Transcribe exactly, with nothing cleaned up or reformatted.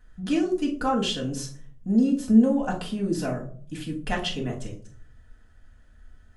Guilty conscience needs no accuser if you catch him at it.